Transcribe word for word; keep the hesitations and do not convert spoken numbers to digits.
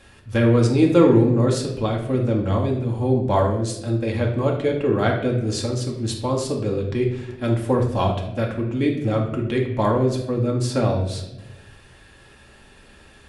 There was neither room nor supply for them now in the home barrels, and they had not yet arrived at the sense of responsibility and forethought that would lead them to dig barrels for themselves.